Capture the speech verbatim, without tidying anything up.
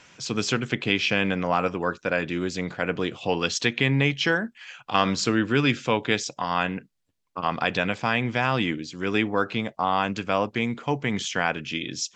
So the certification and a lot of the work that I do is incredibly holistic in nature. Um, so we really focus on um, identifying values, really working on developing coping strategies,